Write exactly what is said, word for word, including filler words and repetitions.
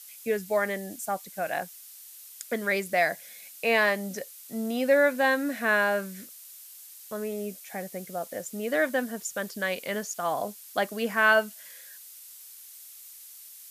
He was born in South Dakota and raised there. And neither of them have, let me try to think about this. Neither of them have spent a night in a stall. Like we have,